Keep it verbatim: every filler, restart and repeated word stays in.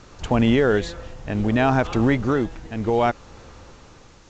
twenty years, and we now have to regroup and go after